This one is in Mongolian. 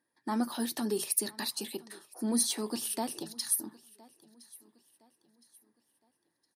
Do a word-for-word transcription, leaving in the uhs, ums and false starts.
Намайг хоёр том дэлгэцээр гарч ирэхэд хүмүүс шуугиллалтай л явчихсан.